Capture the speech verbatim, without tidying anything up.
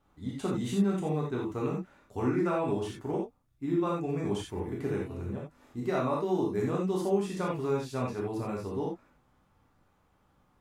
이천이십 년 총선 때부터는 권리당원 오십 퍼센트, 일반 국민 오십 퍼센트 이렇게 됐거든요. 이게 아마도 내년도 서울시장, 부산시장 재보선에서도